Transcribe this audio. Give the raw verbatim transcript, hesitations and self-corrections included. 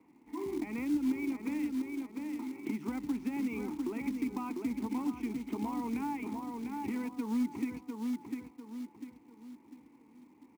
And in the main event, he's representing Legacy Boxing Promotions tomorrow night here at the Route six, the Route six, the Route six.